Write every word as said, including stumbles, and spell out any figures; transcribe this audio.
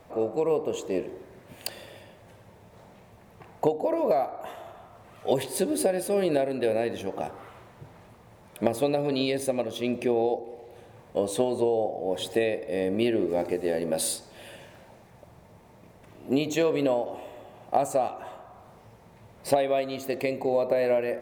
起ころうとしている。心が押しつぶされそうになるんではないでしょうか。まあ、そんなふうにイエス様の心境を想像してみるわけであります。日曜日の朝、幸いにして健康を与えられ、